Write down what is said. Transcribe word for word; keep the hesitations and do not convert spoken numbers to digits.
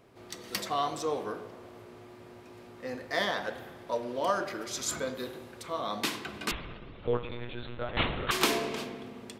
the toms over and add a larger suspended tom. fourteen inches in diameter.